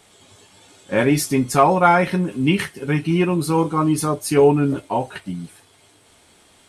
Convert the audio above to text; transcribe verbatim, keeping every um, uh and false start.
Er ist in zahlreichen Nichtregierungsorganisationen aktiv.